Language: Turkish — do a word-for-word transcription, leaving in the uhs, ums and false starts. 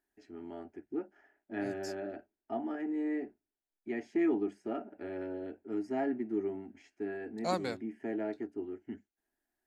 Şimdi mantıklı. Evet. Eee, ama, hani, ya, şey olursa, eee, özel bir durum, işte, ne Abi bileyim, bir felaket olur. Hıh.